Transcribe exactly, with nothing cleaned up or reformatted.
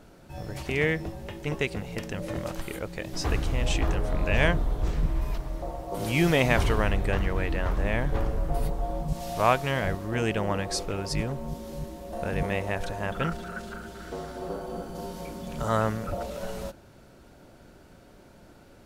Over here. I think they can hit them from up here. Okay, so they can't shoot them from there. You may have to run and gun your way down there. Wagner, I really don't want to expose you, but it may have to happen. Um,